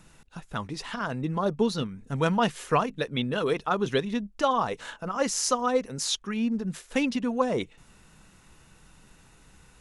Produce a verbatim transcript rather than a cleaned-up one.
I found his hand in my bosom, and when my fright let me know it, I was ready to die, and I sighed and screamed and fainted away.